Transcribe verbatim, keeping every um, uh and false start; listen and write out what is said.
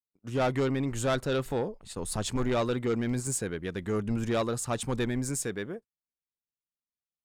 rüya görmenin güzel tarafı o. İşte o saçma rüyaları görmemizin sebebi ya da gördüğümüz rüyalara saçma dememizin sebebi